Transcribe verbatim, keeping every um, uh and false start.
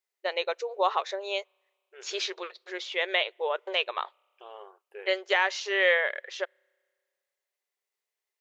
的那个中国好声音，嗯、其实不是学美国的那个吗？啊，对，人家是是